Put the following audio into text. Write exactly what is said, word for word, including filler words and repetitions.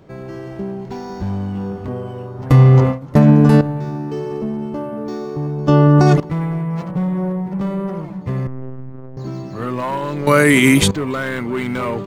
We're a long way east of land we know.